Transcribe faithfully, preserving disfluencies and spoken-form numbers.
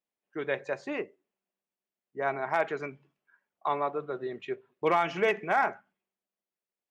gödəkçəsi, yəni hər kəsin anladığı da deyim ki, branşletlə